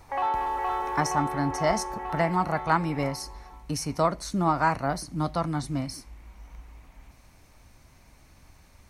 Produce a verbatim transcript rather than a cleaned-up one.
A Sant Francesc, pren el reclam i vés, i si tords no agarres, no tornes més.